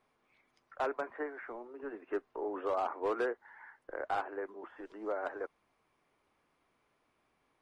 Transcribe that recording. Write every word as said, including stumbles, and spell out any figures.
البته شما میدونید که اوضاع احوال اهل موسیقی و اهل